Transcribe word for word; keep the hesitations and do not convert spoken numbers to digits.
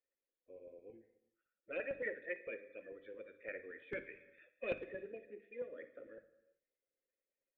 Um, but I do think it takes place in summer, which is what this category should be. But because it makes me feel like summer.